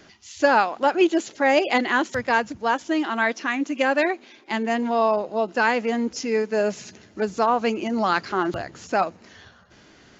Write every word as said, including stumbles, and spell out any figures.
So let me just pray and ask for God's blessing on our time together, and then we'll we'll dive into this resolving in-law conflicts. So